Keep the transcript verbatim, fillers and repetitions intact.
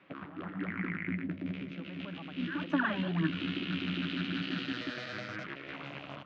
เข้าใจนะ